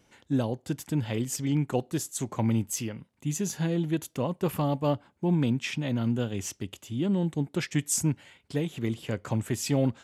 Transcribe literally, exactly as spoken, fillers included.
lautet, den Heilswillen Gottes zu kommunizieren. Dieses Heil wird dort erfahrbar, wo Menschen einander respektieren und unterstützen, gleich welcher Konfession